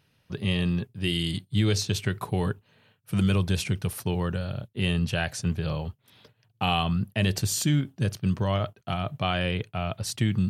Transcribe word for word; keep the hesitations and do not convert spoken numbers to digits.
in the U S District Court for the Middle District of Florida in Jacksonville. Um, and it's a suit that's been brought uh, by uh, a student